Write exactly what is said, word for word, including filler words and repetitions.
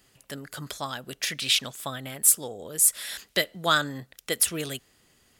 them comply with traditional finance laws, but one that's really